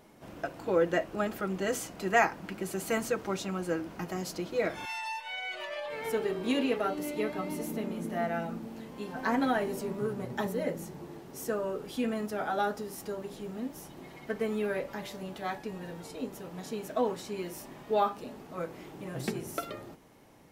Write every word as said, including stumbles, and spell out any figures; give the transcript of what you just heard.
a cord that went from this to that because the sensor portion was uh, attached to here. So the beauty about this earcom system is that um, it analyzes your movement as is. So humans are allowed to still be humans, but then you're actually interacting with a machine. So machines, oh, she is walking, or you know, she's